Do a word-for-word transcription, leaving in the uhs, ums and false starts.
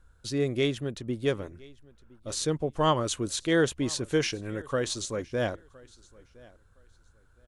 the engagement to be given. A simple promise would scarce be sufficient in a crisis like that.